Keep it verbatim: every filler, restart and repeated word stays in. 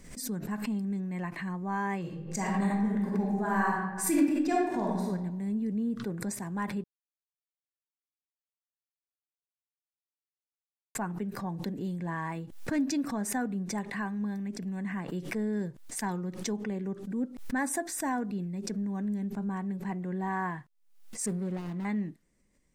สวนพักแห่งหนึ่งในรัฐฮาวายจากนั้นเพิ่นก็พบว่าสิ่งที่เจ้าของสวนดำเนินอยู่นี่ตนก็สามารถเฮ็ดฝั่งเป็นของตนเองหลายเพิ่นจึงขอเซาดินจากทางเมืองในจำนวนห้าเอเกอร์เซารถจกและรถดุดมาซับเซาดินในจำนวนเงินประมาณ หนึ่งพัน ดอลลาร์ซึ่งเวลานั้น